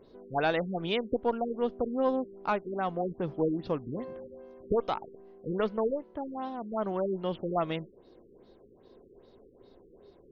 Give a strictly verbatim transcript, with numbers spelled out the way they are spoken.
Al alejamiento por largos periodos, aquel amor se fue disolviendo. Total, en los noventa Manuel no solamente